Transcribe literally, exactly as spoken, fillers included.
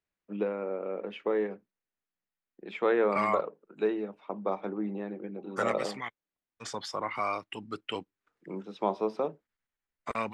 لا شوية، شوية اه بقى ليا في حبة حلوين يعني من ال انا بسمع صلصة بصراحة توب التوب. بتسمع صلصة؟ اه